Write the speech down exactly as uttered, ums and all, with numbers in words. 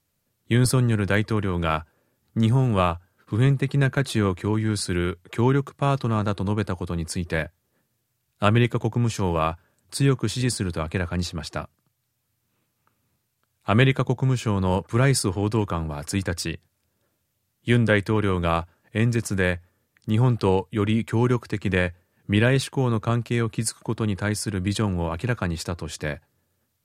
ユン・ソンニョル大統領が日本は普遍的な価値を共有する協力パートナーだと述べたことについて、アメリカ国務省は強く支持すると明らかにしました。アメリカ国務省のプライス報道官はついたち、ユン大統領が演説で日本とより協力的で未来志向の関係を築くことに対するビジョンを明らかにしたとして、